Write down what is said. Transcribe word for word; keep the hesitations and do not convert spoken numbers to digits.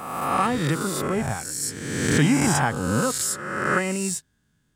five different spray patterns, so you can tackle nooks, crannies,